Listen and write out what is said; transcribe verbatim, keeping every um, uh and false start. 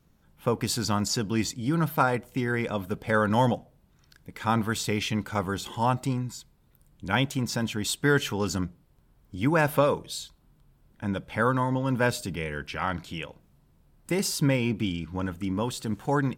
focuses on Sibley's unified theory of the paranormal. The conversation covers hauntings, nineteenth century spiritualism, U F Os, and the paranormal investigator John Keel. This may be one of the most important